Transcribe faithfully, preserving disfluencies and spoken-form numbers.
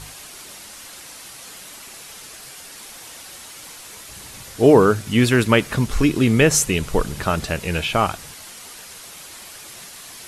Or users might completely miss the important content in a shot.